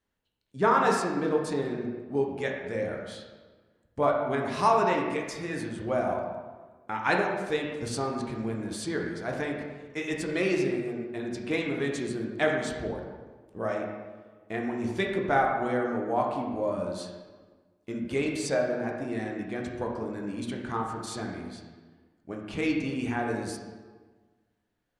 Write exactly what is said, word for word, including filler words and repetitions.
Giannis and Middleton will get theirs. But when Holiday gets his as well, I don't think the Suns can win this series. I think it's amazing, and, and it's a game of inches in every sport, right? And when you think about where Milwaukee was in Game seven at the end against Brooklyn in the Eastern Conference semis, when K D had his